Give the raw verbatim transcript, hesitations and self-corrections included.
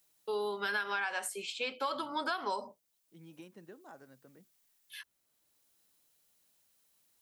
o meu namorado assistir, todo mundo amou. E ninguém entendeu nada, né, também.